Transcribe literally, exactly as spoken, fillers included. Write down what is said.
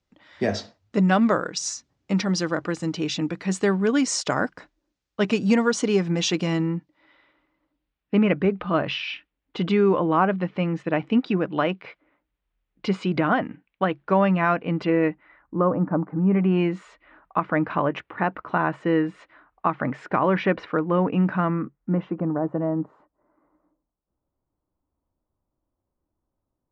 yes. the numbers in terms of representation because they're really stark. Like at University of Michigan, they made a big push to do a lot of the things that I think you would like to see done, like going out into low-income communities, offering college prep classes, offering scholarships for low-income Michigan residents.